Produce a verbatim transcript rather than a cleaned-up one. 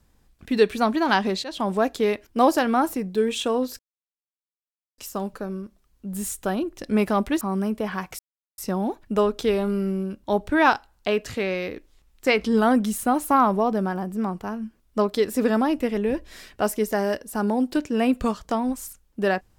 Puis de plus en plus dans la recherche, on voit que non seulement c'est deux choses qui sont comme distinctes, mais qu'en plus en interaction. Donc, euh, on peut être, euh, être languissant sans avoir de maladie mentale. Donc, c'est vraiment intérêt là parce que ça, ça montre toute l'importance de la